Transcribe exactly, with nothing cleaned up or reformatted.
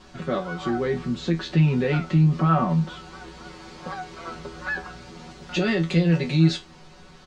fellas who weighed from sixteen to eighteen pounds. Giant Canada geese